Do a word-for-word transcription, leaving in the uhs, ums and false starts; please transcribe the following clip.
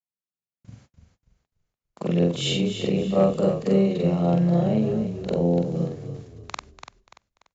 включи три богатыря на ютуб